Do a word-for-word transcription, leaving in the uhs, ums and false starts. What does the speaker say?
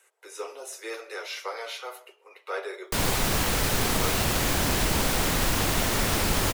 Besonders während der Schwangerschaft und bei der Geburt.